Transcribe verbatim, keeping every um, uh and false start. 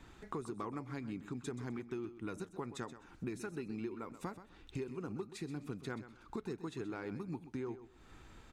Coi dự báo năm hai nghìn không trăm hai mươi tư là rất quan trọng để xác định liệu lạm phát hiện vẫn ở mức trên năm phần trăm có thể quay trở lại mức mục tiêu.